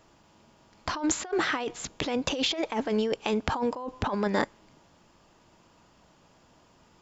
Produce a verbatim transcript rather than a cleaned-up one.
Thomson Heights, Plantation Avenue and Punggol Promenade